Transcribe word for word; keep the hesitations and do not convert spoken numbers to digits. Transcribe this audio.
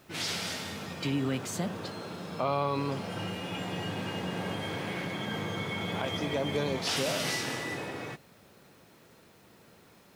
Do you accept? Um, I think I'm gonna accept.